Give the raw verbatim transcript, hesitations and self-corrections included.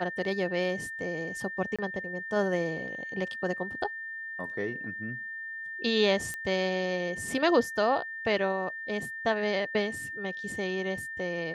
preparatoria llevé este soporte y mantenimiento del equipo de cómputo. Ok. Uh-huh. Y este sí me gustó, pero esta vez me quise ir este